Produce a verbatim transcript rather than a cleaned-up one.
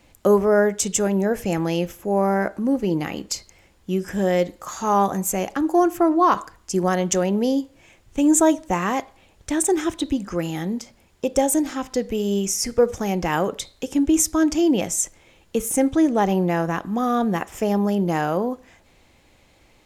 over to join your family for movie night. You could call and say, I'm going for a walk. Do you want to join me? Things like that. It doesn't have to be grand. It doesn't have to be super planned out. It can be spontaneous. It's simply letting know that mom, that family know